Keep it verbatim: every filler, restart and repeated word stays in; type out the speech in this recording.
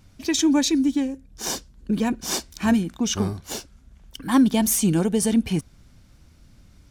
فکرشون باشیم دیگه. میگم حمید گوش کن، من میگم سینا رو بذاریم پز